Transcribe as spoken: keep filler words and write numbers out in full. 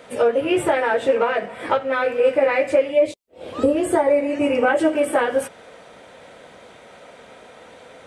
और ढेर सारा आशीर्वाद अपना लेकर आए। चलिए ढेर सारे रीति रिवाजों के साथ